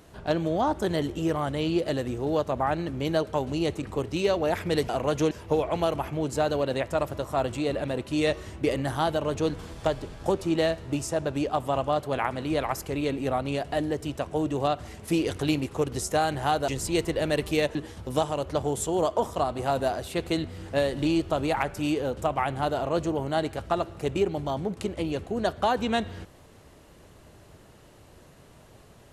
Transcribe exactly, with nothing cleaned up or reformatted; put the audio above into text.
المواطن الإيراني الذي هو طبعا من القومية الكردية ويحمل الرجل هو عمر محمود زادة، والذي اعترفت الخارجية الأمريكية بأن هذا الرجل قد قتل بسبب الضربات والعملية العسكرية الإيرانية التي تقودها في إقليم كردستان. هذا الجنسية الأمريكية ظهرت له صورة أخرى بهذا الشكل لطبيعة طبعا هذا الرجل، وهنالك قلق كبير مما ممكن أن يكون قادما.